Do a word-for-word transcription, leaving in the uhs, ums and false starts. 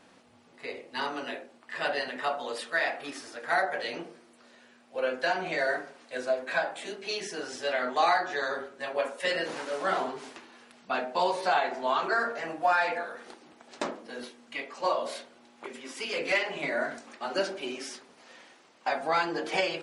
Okay, now I'm going to cut in a couple of scrap pieces of carpeting. What I've done here is I've cut two pieces that are larger than what fit into the room by both sides, longer and wider to get close. If you see again here on this piece, I've run the tape